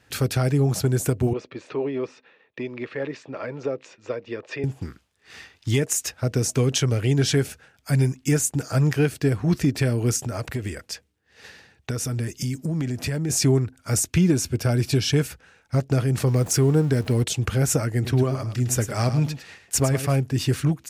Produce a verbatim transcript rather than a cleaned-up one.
Verteidigungsminister Boris Pistorius den gefährlichsten Einsatz seit Jahrzehnten. Jetzt hat das deutsche Marineschiff einen ersten Angriff der Houthi-Terroristen abgewehrt. Das an der E U-Militärmission Aspides beteiligte Schiff hat nach Informationen der deutschen Presseagentur am Dienstagabend zwei feindliche Flugzeuge